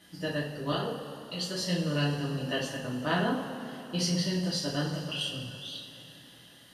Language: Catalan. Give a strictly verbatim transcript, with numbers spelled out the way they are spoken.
La capacitat actual és de cent noranta unitats d'acampada i cinc-centes setanta persones.